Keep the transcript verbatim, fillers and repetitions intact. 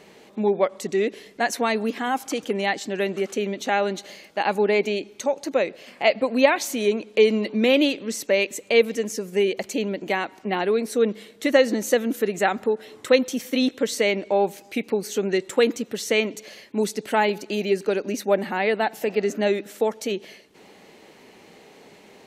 more work to do. That's why we have taken the action around the attainment challenge that I've already talked about. Uh, but we are seeing, in many respects, evidence of the attainment gap narrowing. So in two thousand seven, for example, twenty-three percent of pupils from the twenty percent most deprived areas got at least one higher. That figure is now forty